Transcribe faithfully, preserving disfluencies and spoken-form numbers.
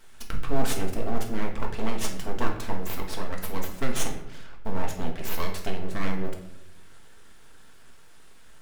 proportion of the ordinary population to adopt homosexuality as a function, or as may be said, the environment.